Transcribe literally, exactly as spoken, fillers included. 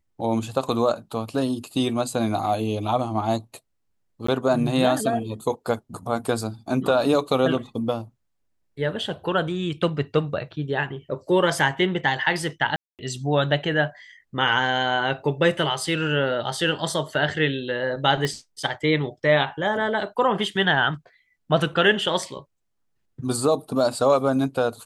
ومش هتاخد وقت، وهتلاقي كتير مثلا يلع- يلعبها معاك، غير بقى ان هي لا لا مثلا تفكك وهكذا. انت ايه اكتر رياضة بتحبها؟ يا باشا، الكرة دي توب التوب أكيد. يعني الكرة ساعتين بتاع الحجز بتاع آخر الأسبوع ده كده، مع كوباية العصير، عصير القصب في آخر ال... بعد الساعتين وبتاع. لا لا لا، الكرة مفيش منها يا عم، ما تتقارنش أصلا. بالظبط بقى، سواء بقى ان انت